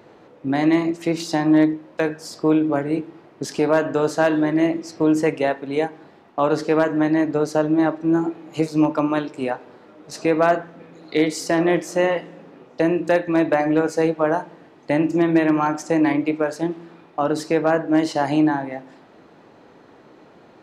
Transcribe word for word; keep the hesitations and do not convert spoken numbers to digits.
मैंने fifth standard तक school पढ़ी, उसके बाद दो साल मैंने स्कूल से गैप लिया और उसके बाद मैंने दो साल में अपना हिफ्ज़ मुकम्मल किया। उसके बाद एट्थ स्टैंडर्ड से टेंथ तक मैं बेंगलोर से ही पढ़ा। टेंथ में मेरे मार्क्स थे नाइन्टी परसेंट और उसके बाद मैं शाहीन आ गया।